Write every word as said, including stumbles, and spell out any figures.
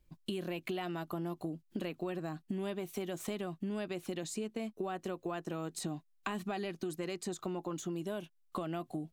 Y reclama con Oku. Recuerda, nueve cero cero, nueve cero siete, cuatro cuatro ocho. Haz valer tus derechos como consumidor con Oku.